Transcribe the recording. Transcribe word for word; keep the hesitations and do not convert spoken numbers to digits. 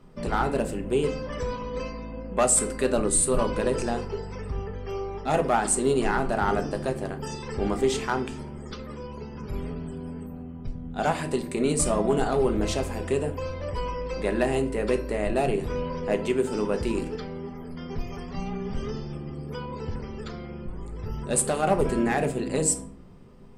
العذراء في البيت بصت كده للصورة وقالت لها أربع سنين يا عذراء على الدكاترة ومفيش حمل. راحت الكنيسة وابونا أول ما شافها كده قال لها انت يا بنت يا لاريا هتجيبي فلوباتير. استغربت ان عرف الاسم